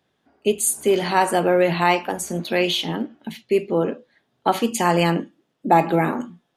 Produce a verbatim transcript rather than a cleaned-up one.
It still has a very high concentration of people of Italian background.